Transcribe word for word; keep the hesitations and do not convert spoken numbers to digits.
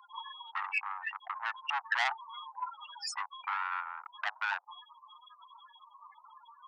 je connais deux cas, c'est euh, d'abord